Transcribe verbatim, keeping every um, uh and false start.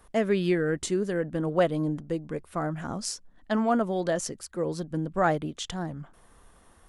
Every year or two there had been a wedding in the big brick farmhouse, and one of old Essex girls had been the bride each time.